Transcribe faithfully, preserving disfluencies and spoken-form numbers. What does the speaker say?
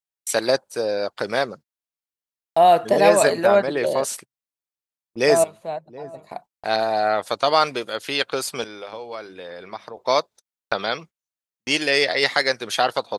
سلّات قمامة. آه، التنوّع لازم اللي هو تعملي ال فصل، آه لازم، فعلًا لازم. عندك حق. آآ، فطبعًا بيبقى في قسم اللي هو ال المحروقات تمام، دي اللي هي أي حاجة أنتِ مش عارفة تحط